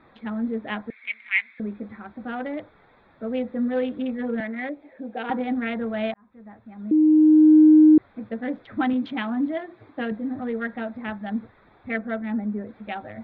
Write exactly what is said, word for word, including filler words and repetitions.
challenges at the same time so we could talk about it. But we had some really eager learners who got in right away after that family, like the first twenty challenges, so it didn't really work out to have them pair program and do it together.